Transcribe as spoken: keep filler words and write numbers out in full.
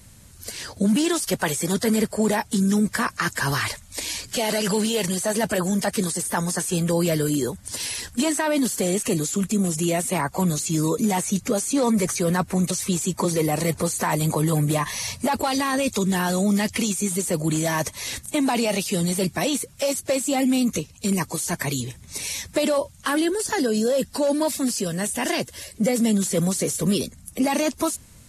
Un virus que parece no tener cura y nunca acabar. ¿Qué hará el gobierno? Esa es la pregunta que nos estamos haciendo hoy al oído. Bien saben ustedes que en los últimos días se ha conocido la situación de acción a puntos físicos de la red postal en Colombia, la cual ha detonado una crisis de seguridad en varias regiones del país, especialmente en la costa caribe. Pero hablemos al oído de cómo funciona esta red. Desmenucemos esto. Miren, la red postal